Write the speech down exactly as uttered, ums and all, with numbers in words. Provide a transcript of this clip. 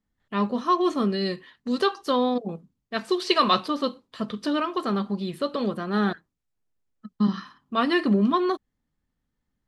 라고 하고서는 무작정 약속 시간 맞춰서 다 도착을 한 거잖아. 거기 있었던 거잖아. 아, 만약에 못 만났,